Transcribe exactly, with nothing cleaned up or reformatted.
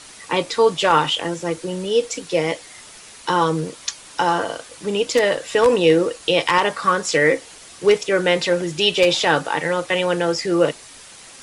I told Josh, I was like, we need to get, um, uh, we need to film you at a concert with your mentor, who's D J Shub. I don't know if anyone knows who